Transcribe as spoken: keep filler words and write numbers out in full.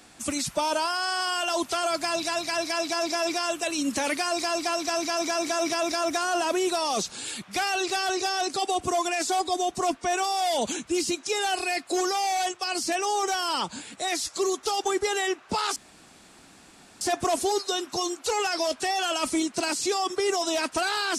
Dispara Lautaro, gal, gal, gal, gal, gal, gal, gal del Inter, gal, gal, gal, gal, gal, gal, gal, gal, gal, gal, amigos, gal, gal, gal, cómo progresó, cómo prosperó, ni siquiera reculó el Barcelona, escrutó muy bien el pase profundo, encontró la gotera, la filtración vino de atrás.